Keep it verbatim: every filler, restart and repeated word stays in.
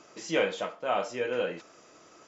see your instructor, I'll see whether